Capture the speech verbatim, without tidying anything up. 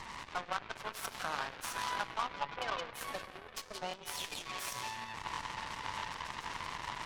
a wonderful surprise upon the hills that lead to the main streets.